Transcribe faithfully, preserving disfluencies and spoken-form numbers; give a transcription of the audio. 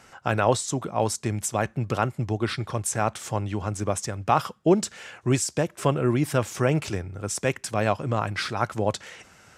ein Auszug aus dem zweiten brandenburgischen Konzert von Johann Sebastian Bach und Respect von Aretha Franklin. Respekt war ja auch immer ein Schlagwort